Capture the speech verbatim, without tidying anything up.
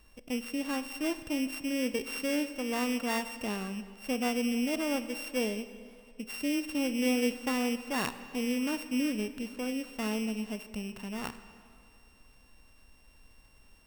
and see how swift and smooth it shears the long grass down, so that in the middle of the shears it seems to have nearly silenced up, and you must move it before you find that it has been cut off.